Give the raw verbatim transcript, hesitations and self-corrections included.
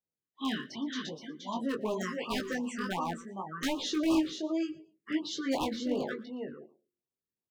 Yeah, don't you just love it when that happens? Yes. Actually, actually, actually, I do. I do.